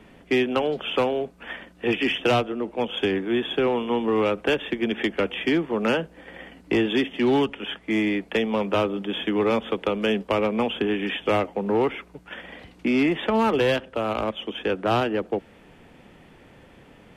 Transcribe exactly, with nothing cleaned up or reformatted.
que não são registrados no Conselho. Isso é um número até significativo, né? Existem outros que têm mandado de segurança também para não se registrar conosco. E isso é um alerta à sociedade, à população.